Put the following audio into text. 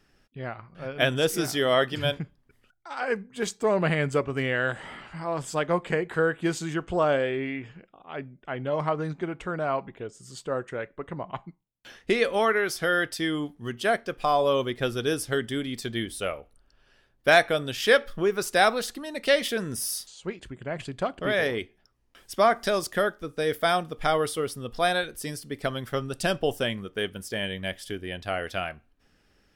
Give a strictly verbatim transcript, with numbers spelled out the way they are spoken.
Yeah. Uh, and this yeah. is your argument? I'm just throwing my hands up in the air. It's like, okay, Kirk, this is your play. I I know how things are going to turn out because this is Star Trek, but come on. He orders her to reject Apollo because it is her duty to do so. Back on the ship, we've established communications. Sweet, we can actually talk to Hooray. people. Spock tells Kirk that they found the power source in the planet. It seems to be coming from the temple thing that they've been standing next to the entire time.